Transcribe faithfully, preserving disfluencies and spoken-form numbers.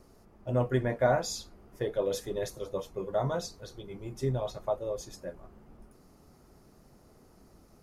En el primer cas, fer que les finestres dels programes es minimitzin a la safata del sistema.